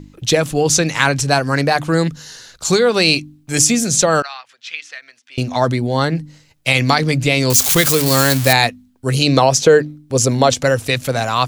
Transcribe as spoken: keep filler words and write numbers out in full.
Jeff Wilson added to that running back room. Clearly, the season started off with Chase Edmonds being R B one, and Mike McDaniels quickly learned that Raheem Mostert was a much better fit for that